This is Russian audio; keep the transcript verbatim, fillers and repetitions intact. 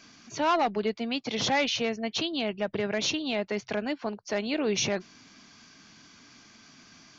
Потенциала будет иметь решающее значение для превращения этой страны в функционирующее